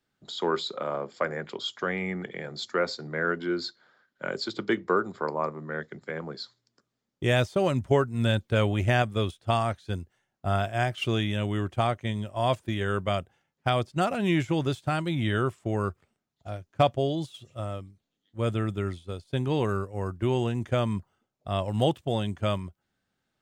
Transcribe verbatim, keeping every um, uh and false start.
source of financial strain and stress in marriages. Uh, it's just a big burden for a lot of American families. Yeah, it's so important that uh, we have those talks. And uh, actually, you know, we were talking off the air about how it's not unusual this time of year for uh, couples, um, whether there's a single or, or dual income uh, or multiple income